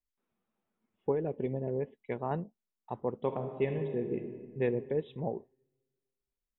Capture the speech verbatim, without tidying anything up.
Fue la primera vez que Gunn aportó canciones de The Depeche Mode.